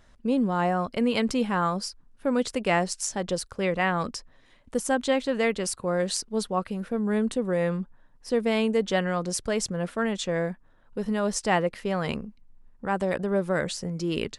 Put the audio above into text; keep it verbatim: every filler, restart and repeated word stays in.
Meanwhile, in the empty house, from which the guests had just cleared out, the subject of their discourse was walking from room to room, surveying the general displacement of furniture, with no ecstatic feeling. Rather the reverse, indeed.